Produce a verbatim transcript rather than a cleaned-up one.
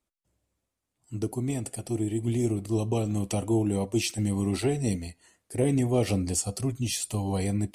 Документ, который регулирует глобальную торговлю обычными вооружениями, крайне важен для сотрудничества в военной